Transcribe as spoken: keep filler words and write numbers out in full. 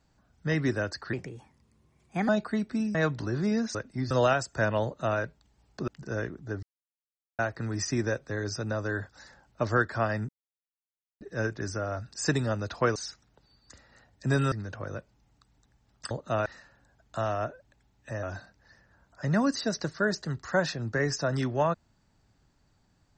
Maybe that's creepy. Am I creepy? Am I oblivious? But using the last panel, uh, the, the back, and we see that there's another of her kind uh, is uh, sitting on the toilet, and then the toilet. Uh, uh, uh, I know it's just a first impression based on you walking.